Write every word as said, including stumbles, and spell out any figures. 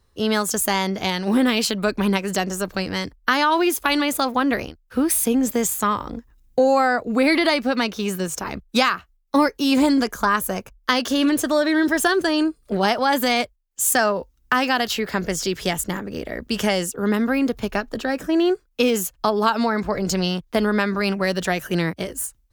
emails to send, and when I should book my next dentist appointment, I always find myself wondering, who sings this song? Or where did I put my keys this time? Yeah. Or even the classic, I came into the living room for something. What was it? So I got a True Compass G P S navigator because remembering to pick up the dry cleaning is a lot more important to me than remembering where the dry cleaner is.